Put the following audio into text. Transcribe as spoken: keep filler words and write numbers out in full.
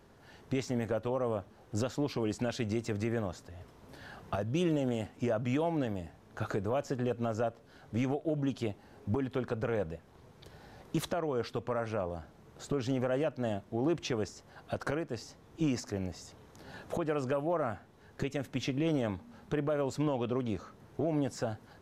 песнями которого заслушивались наши дети в девяностые. Обильными и объемными, как и двадцать лет назад, в его облике были только дреды. И второе, что поражало – столь же невероятная улыбчивость, открытость и искренность. В ходе разговора к этим впечатлениям прибавилось много других. Умница,